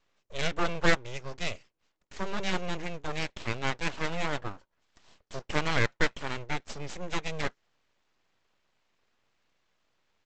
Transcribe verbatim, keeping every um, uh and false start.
일본과 미국이 터무니없는 행동에 강하게 항의하고 북한을 압박하는 데 중심적인 역할을